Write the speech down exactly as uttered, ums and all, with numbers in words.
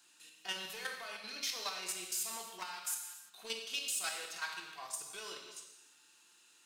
and thereby neutralizing some of black's queen-king side attacking possibilities.